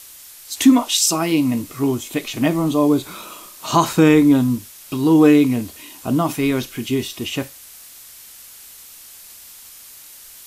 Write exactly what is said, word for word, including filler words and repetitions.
It's too much sighing in prose fiction. Everyone's always huffing and blowing, and enough air is produced to shift